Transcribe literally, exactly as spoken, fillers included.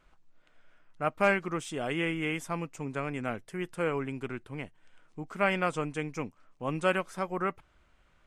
라파엘 그로시 아이에이이에이 사무총장은 이날 트위터에 올린 글을 통해 우크라이나 전쟁 중 원자력 사고를